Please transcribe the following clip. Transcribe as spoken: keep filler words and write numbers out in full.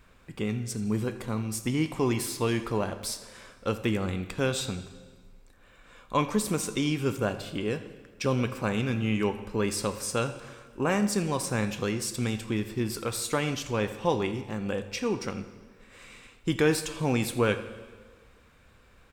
begins, and with it comes the equally slow collapse of the Iron Curtain. On Christmas Eve of that year, John McClane, a New York police officer, lands in Los Angeles to meet with his estranged wife Holly and their children. He goes to Holly's work